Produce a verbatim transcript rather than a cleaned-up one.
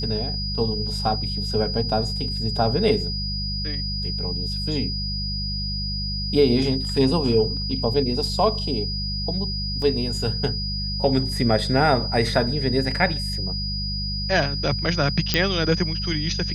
né? Todo mundo sabe que você vai pra Itália, você tem que visitar a Veneza. Sim. Não tem pra onde você fugir. E aí a gente resolveu ir pra Veneza, só que, como Veneza, como se imaginar, a estadia em Veneza é caríssima. É, dá pra imaginar, é pequeno, né? Deve ter muito turista,